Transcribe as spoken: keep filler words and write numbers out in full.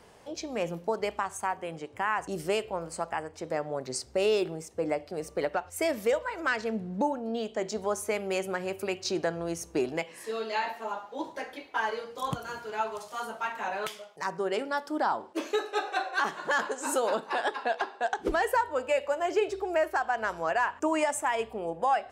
A gente mesmo poder passar dentro de casa e ver quando a sua casa tiver um monte de espelho, um espelho aqui, um espelho aqui, você vê uma imagem bonita de você mesma refletida no espelho, né? Se olhar e falar, puta que pariu, toda natural, gostosa pra caramba. Adorei o natural. Arrasou. Mas sabe por quê? Quando a gente começava a namorar, tu ia sair com o boy,